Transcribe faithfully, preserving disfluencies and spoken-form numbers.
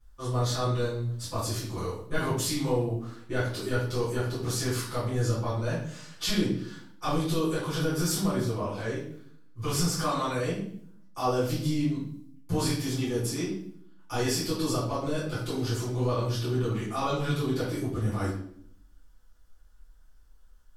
s maršandem spacifikujou. Jak ho přijmou, jak to, jak to, jak to prostě v kabině zapadne. Čili, aby to jakože tak zesumarizoval, hej, byl jsem zklamanej, ale vidím pozitivní věci a jestli toto zapadne, tak to může fungovat a může to být dobrý, ale může to být taky úplně vajný.